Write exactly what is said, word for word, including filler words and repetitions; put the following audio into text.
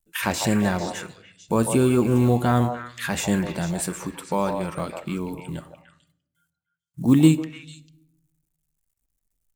خشن نباشه. بازیای اون موقع هم خشن بودن، مثل فوتبال یا راگبی و اینا. گولی